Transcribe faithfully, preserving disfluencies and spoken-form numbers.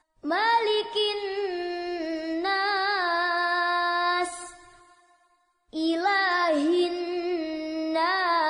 Malikin nas, ilahin